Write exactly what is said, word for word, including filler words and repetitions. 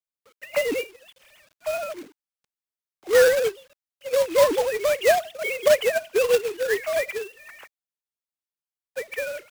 know, normally my gas, I mean, my gas bill isn't very high because I kind of